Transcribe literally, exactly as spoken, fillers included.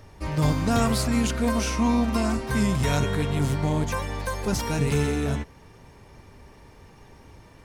Но нам слишком шумно и ярко не вмочь, поскорее